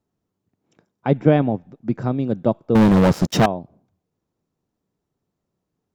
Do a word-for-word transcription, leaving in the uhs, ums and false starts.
I dreamt of becoming a doctor when I was a child.